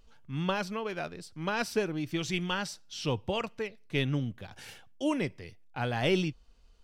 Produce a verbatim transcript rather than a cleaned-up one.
más novedades, más servicios y más soporte que nunca. Únete a la élite